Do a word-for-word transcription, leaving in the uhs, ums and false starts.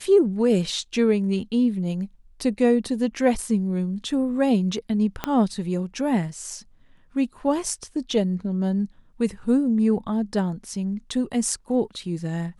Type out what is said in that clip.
If you wish during the evening to go to the dressing room to arrange any part of your dress, request the gentleman with whom you are dancing to escort you there.